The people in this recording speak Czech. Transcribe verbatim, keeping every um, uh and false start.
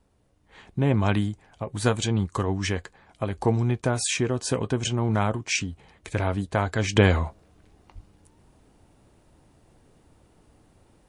Ne malý a uzavřený kroužek, ale komunita s široce otevřenou náručí, která vítá každého.